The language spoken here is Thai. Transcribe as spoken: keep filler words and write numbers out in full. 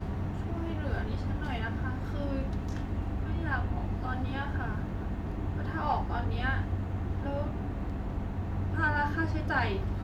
ช่วยเหลือดิฉันหน่อยนะคะคือไม่อยากออกตอนนี้ค่ะเพราะถ้าออกตอนนี้แล้วภาระค่าใช้จ่าย